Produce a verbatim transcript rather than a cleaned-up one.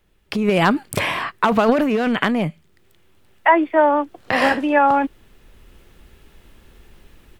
kidea. Hau, eguerdion, Ane. Aixo, eguerdion.